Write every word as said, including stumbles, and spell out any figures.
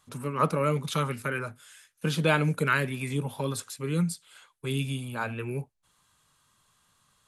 كنت في الفتره الاولى ما كنتش عارف الفرق ده. الفريش ده يعني ممكن عادي يجي زيرو خالص اكسبيرينس ويجي يعلموه.